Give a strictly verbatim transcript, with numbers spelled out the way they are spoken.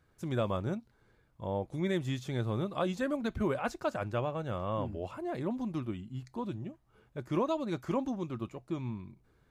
습니다만은 어, 국민의힘 지지층에서는 아 이재명 대표 왜 아직까지 안 잡아가냐, 음. 뭐 하냐 이런 분들도 이, 있거든요. 그러다 보니까 그런 부분들도 조금